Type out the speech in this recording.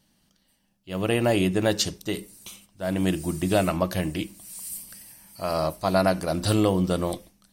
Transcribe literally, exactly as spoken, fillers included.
ఎవరైనా ఏదైనా చెప్తే దాన్ని మీరు గుడ్డిగా నమ్మకండి. ఫలానా గ్రంథంలో ఉందనో